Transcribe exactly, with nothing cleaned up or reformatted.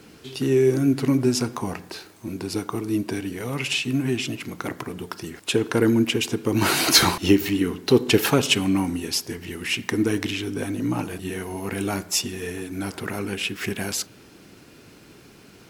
E într-un dezacord, un dezacord interior și nu ești nici măcar productiv. Cel care muncește pământul e viu, tot ce face un om este viu și când ai grijă de animale e o relație naturală și firească.